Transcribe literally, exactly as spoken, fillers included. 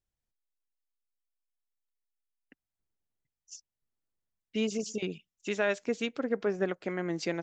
Sí, sí, sí. Sí, sabes que sí, porque pues de lo que me mencionas